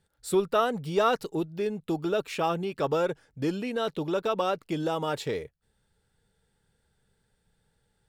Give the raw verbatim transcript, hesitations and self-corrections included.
સુલતાન ગિયાથ ઉદ દીન તુગલક શાહની કબર દિલ્હીના તુગલકાબાદ કિલ્લામાં છે.